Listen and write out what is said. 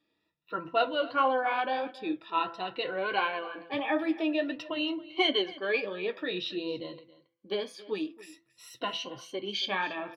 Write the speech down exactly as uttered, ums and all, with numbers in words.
From Pueblo, Colorado to Pawtucket, Rhode Island, and everything in between, it is greatly appreciated. This week's special city shoutouts